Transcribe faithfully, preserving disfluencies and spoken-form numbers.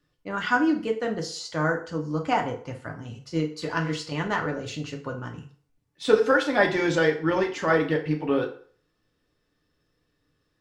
You know, how do you get them to start to look at it differently, to to understand that relationship with money? So the first thing I do is I really try to get people to